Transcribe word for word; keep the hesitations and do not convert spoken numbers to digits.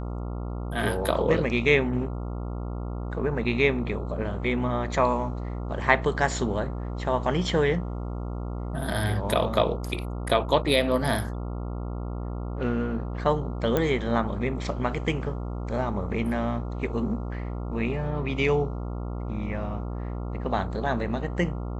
À, Kiểu cậu biết mấy cái game cậu biết mấy cái game kiểu gọi là game ờ, cho gọi là hyper casual ấy, cho con nít chơi ấy. à, Kiểu cậu cậu cậu code game luôn hả? ừ, không, tớ thì làm ở bên bộ phận marketing cơ. Tớ làm ở bên ờ, hiệu ứng với ờ, video thì ờ, về cơ bản tớ làm về marketing.